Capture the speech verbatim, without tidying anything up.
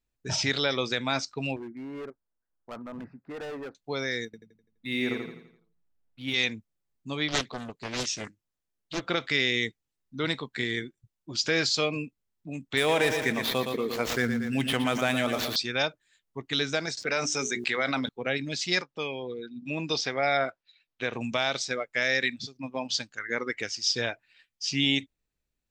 decirle a los demás cómo vivir cuando ni siquiera ellos pueden vivir bien, no viven con lo que dicen. Yo creo que lo único que ustedes son un- peores que nosotros, hacen mucho más daño a la sociedad porque les dan esperanzas de que van a mejorar y no es cierto, el mundo se va a derrumbar, se va a caer y nosotros nos vamos a encargar de que así sea. Si